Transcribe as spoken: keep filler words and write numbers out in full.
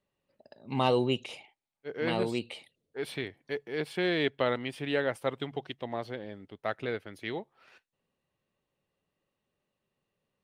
Madubic, E ese es Madubic. eh, sí, e ese para mí sería gastarte un poquito más en tu tackle defensivo.